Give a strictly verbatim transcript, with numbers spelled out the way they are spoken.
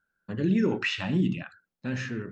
反正离得我便宜一点，但是